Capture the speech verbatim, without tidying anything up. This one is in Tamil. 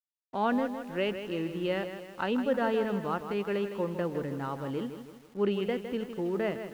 ஆனட் ரெட் எழுதிய ஐம்பதாயிரம் வார்த்தைகளை கொண்ட ஒரு நாவலில் ஒரு இடத்தில் கூட